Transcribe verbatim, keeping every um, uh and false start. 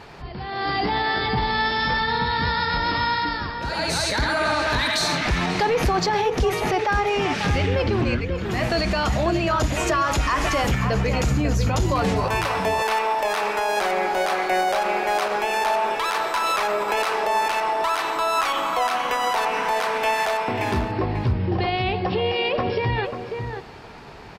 कभी सोचा है कि सितारे दिन में क्यों नहीं दिखते? मैं तो लिखा only on stars eight ten, the biggest news from Bollywood.